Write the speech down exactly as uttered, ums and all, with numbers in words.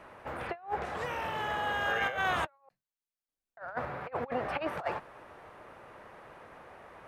Still, yeah! So it wouldn't taste like